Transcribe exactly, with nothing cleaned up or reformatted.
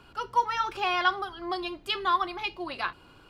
ก็กูไม่โอเคแล้วมึงมึงยังจิ้มน้องคนนี้ไม่ให้กูอีกอะ